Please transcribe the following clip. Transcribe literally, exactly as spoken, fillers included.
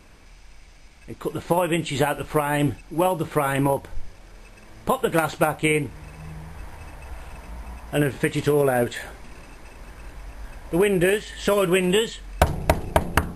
I cut the five inches out the frame, weld the frame up, pop the glass back in, and then fit it all out. The windows, side windows,